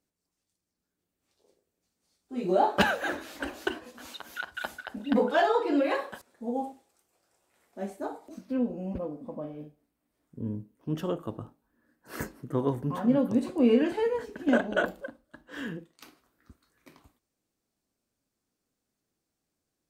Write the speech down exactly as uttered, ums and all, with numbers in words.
또 이거야? 뭐 빨간게 노냐? 먹어. 맛있어? 붙들고 먹는다고 봐봐 얘. 응, 훔쳐갈까봐. 너가 훔쳐. 아니라고 왜 자꾸 얘를 세뇌시키냐고.